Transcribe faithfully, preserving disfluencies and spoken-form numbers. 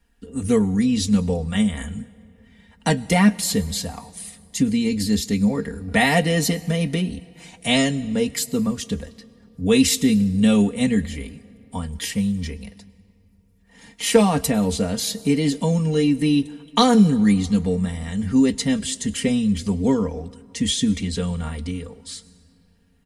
the reasonable man, adapts himself to the existing order, bad as it may be, and makes the most of it, wasting no energy on changing it. Shaw tells us it is only the unreasonable man who attempts to change the world to suit his own ideals.